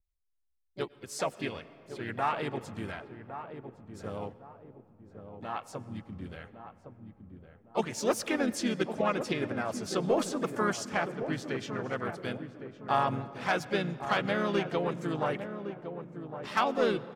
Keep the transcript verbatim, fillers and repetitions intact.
Nope, it's self-dealing. So you're not able to do that. So you're not able to do that. So not something you can do there. Not something you can do there. Okay, so let's get into the quantitative analysis. So most of the first half of the presentation, or whatever it's been, um, has been primarily going through like how the